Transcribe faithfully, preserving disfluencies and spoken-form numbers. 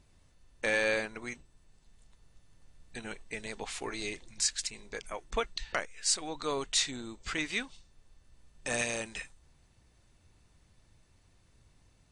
and we enable forty-eight and sixteen bit output. Right, so we'll go to preview, and